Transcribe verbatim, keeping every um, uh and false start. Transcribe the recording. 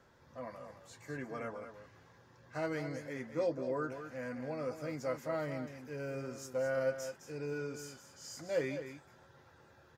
I don't know, security, whatever, having a billboard, and one of the things I find is that it is snake